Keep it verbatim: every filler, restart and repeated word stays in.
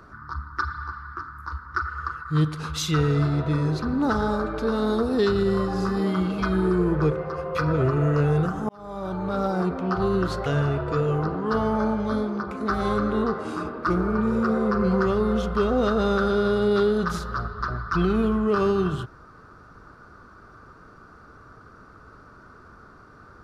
It shade is not a hazy hue, but pure and hard night blues, like a Roman candle burning rosebuds, blue rose.